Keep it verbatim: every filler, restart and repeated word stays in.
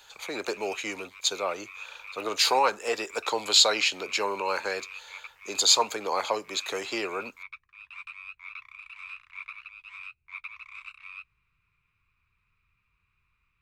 I'm feeling a bit more human today. So I'm going to try and edit the conversation that John and I had into something that I hope is coherent.